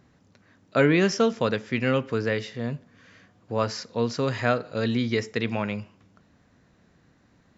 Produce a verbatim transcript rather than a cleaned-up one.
a rehearsal for the funeral procession was also held early yesterday morning